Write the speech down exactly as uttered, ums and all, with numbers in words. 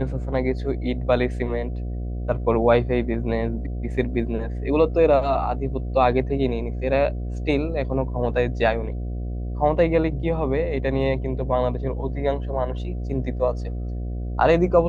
আছে না কিছু, ইট বালি সিমেন্ট, তারপর ওয়াইফাই বিজনেস, পিসির বিজনেস, এগুলো তো এরা আধিপত্য আগে থেকে নিয়ে নিচ্ছে। এরা স্টিল এখনো ক্ষমতায় যায়নি। ক্ষমতায় গেলে কি হবে এটা নিয়ে কিন্তু বাংলাদেশের অধিকাংশ মানুষই চিন্তিত আছে। আর এদিকে